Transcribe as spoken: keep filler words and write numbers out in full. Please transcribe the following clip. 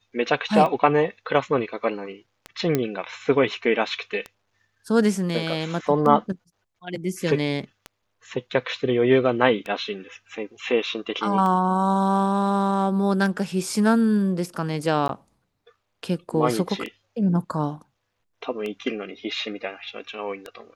めちゃくちはい。ゃお金暮らすのにかかるのに、賃金がすごい低いらしくて、そうですなんかね。また、そんなあれですよせね。接客してる余裕がないらしいんです。せ精神的に。ああ、もうなんか必死なんですかね、じゃあ。結構そこか毎日、らいるのか。多分生きるのに必死みたいな人たちが多いんだと思う。